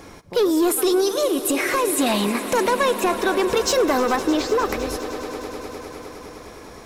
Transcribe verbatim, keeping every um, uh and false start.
Если не верите, хозяин, то давайте отрубим причиндалу вас меж ног